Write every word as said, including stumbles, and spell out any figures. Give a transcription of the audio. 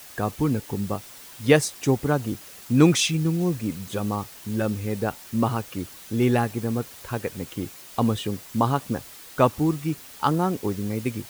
ꯀꯥꯄꯨꯔꯅ ꯀꯨꯝꯕ ꯌꯁ ꯆꯣꯄ꯭ꯔꯥꯒꯤ ꯅꯨꯡꯁꯤ ꯅꯨꯡꯑꯣꯜꯒꯤ ꯗ꯭ꯔꯃꯥ ꯂꯝꯍꯦꯗ ꯃꯍꯥꯛꯀꯤ ꯂꯤꯂꯥꯒꯤꯗꯃꯛ ꯊꯥꯒꯠꯅꯈꯤ ꯑꯃꯁꯨꯡ ꯃꯍꯥꯛꯅ ꯀꯥꯄꯨꯔꯒꯤ ꯑꯉꯥꯡ ꯑꯣꯏꯔꯤꯉꯩꯗꯒꯤ